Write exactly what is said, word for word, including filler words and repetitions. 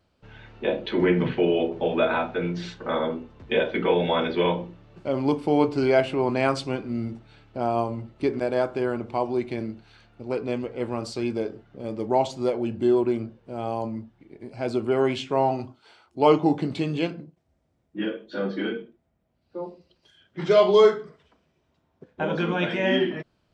yeah, to win before all that happens. Um, yeah, it's a goal of mine as well. And look forward to the actual announcement and um, getting that out there in the public and letting them, everyone see that uh, the roster that we're building um, has a very strong local contingent. Yep, sounds good. Cool. Good job, Luke. Have awesome. a good weekend.